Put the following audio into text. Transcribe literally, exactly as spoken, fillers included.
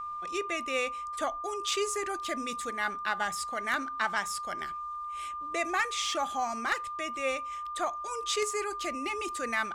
بده تا اون چیزی رو که میتونم عوض کنم عوض کنم. به من شهامت بده تا اون چیزی رو که نمیتونم